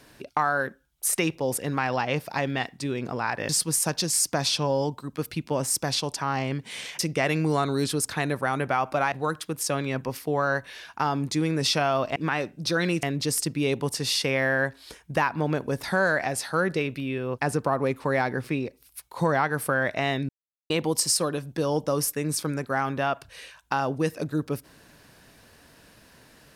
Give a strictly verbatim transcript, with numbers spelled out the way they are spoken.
are staples in my life. I met doing Aladdin. This was such a special group of people, a special time. To getting Moulin Rouge was kind of roundabout, but I worked with Sonia before um, doing the show, and my journey, and just to be able to share that moment with her as her debut as a Broadway choreography choreographer and able to sort of build those things from the ground up uh, with a group of